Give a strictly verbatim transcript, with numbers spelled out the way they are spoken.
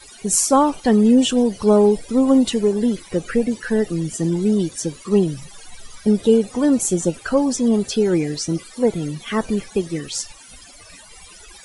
The soft, unusual glow threw into relief the pretty curtains and wreaths of green, and gave glimpses of cozy interiors and flitting, happy figures.